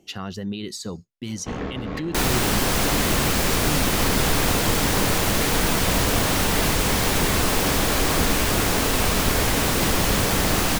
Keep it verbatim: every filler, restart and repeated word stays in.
challenge that made it so busy. And to do it